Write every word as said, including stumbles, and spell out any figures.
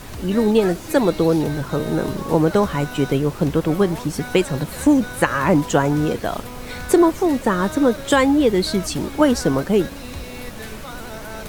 一路念了这么多年的核能，我们都还觉得有很多的问题是非常的复杂和专业的。这么复杂这么专业的事情，为什么可以